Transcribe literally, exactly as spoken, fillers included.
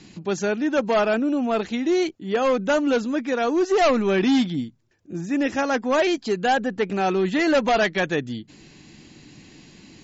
په پسرلي د بارانونو مرخیړي یو دم له ځمکې راوځي او لوړیږي. ځینې خلک وایي چې دا د ټکنالوژۍ له برکته دي.